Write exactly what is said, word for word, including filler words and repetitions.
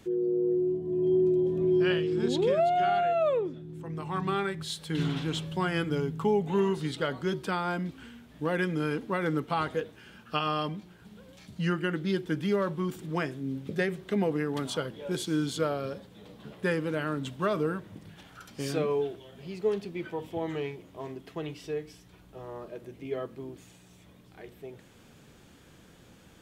Hey, this Woo! Kid's got it. From the harmonics to just playing the cool groove, he's got good time, right in the right in the pocket. Um, you're going to be at the D R booth when? Dave, come over here one sec. This is uh, David, Aaron's brother. And so he's going to be performing on the twenty-sixth uh, at the D R booth, I think